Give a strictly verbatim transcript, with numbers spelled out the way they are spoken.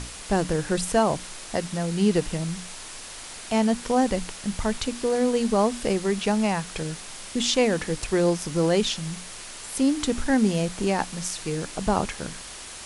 Feather herself had no need of him. An athletic and particularly well-favored young actor who shared her thrills of elation seemed to permeate the atmosphere about her.